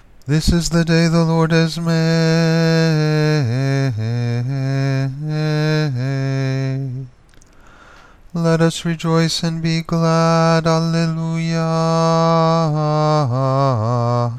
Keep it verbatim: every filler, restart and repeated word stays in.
This is the day the Lord has made. Let us rejoice and be glad. Alleluia.